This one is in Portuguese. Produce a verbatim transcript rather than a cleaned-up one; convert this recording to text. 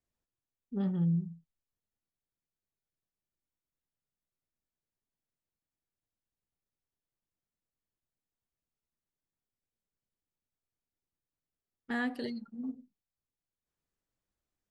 Uhum. Ah, que legal.